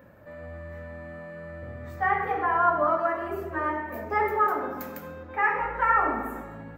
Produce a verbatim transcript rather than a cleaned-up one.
Šta ti je baba govori, smarte? Ten pounds. Kakav pounds?